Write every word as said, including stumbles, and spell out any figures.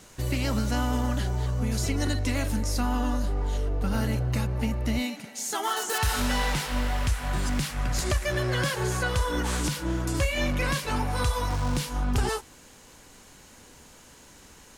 Feel alone, we were singing a different song, but it got me thinking someone's out there, stuck in another zone. We ain't got no home, but